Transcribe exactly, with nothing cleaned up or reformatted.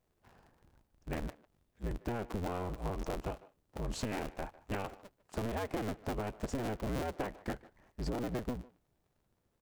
niin, niin tämä kuva on, on, tuota, on sieltä. Ja se oli häkellyttävää, että siellä kun oli lätäkkö, niin se oli niin kuin